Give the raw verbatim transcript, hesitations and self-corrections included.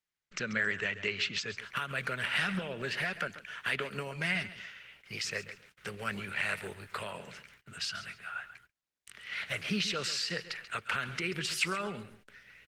to Mary that day. She said, how am I going to have all this happen? I don't know a man. And he said, the one you have will be called the Son of God. And he shall sit upon David's throne.